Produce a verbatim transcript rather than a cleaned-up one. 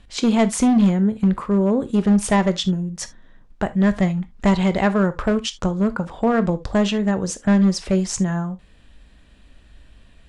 She had seen him in cruel, even savage moods, but nothing that had ever approached the look of horrible pleasure that was on his face now.